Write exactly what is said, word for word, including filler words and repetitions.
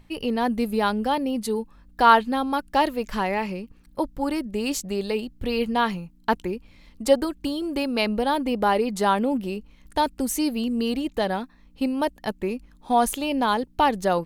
ਇਨ੍ਹਾਂ ਦਿਵਯਾਂਗਾਂ ਨੇ ਜੋ ਕਾਰਨਾਮਾ ਕਰ ਵਿਖਾਇਆ ਹੈ, ਉਹ ਪੂਰੇ ਦੇਸ਼ ਦੇ ਲਈ ਪ੍ਰੇਰਣਾ ਹੈ ਅਤੇ ਜਦੋਂ ਟੀਮ ਦੇ ਮੈਂਬਰਾਂ ਦੇ ਬਾਰੇ ਜਾਣੋਗੇ ਤਾਂ ਤੁਸੀਂ ਵੀ ਮੇਰੀ ਤਰ੍ਹਾਂ ਹਿੰਮਤ ਅਤੇ ਹੌਸਲੇ ਨਾਲ ਭਰ ਜਾਓਗੇ।